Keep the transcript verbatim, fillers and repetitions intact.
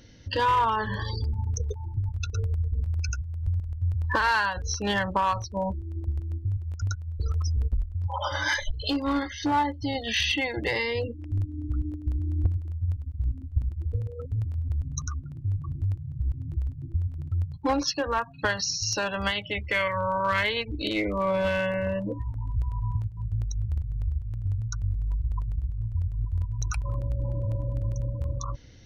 God. Ah, it's near impossible. You wanna fly through the chute, eh? Let's go left first, so to make it go right, you would...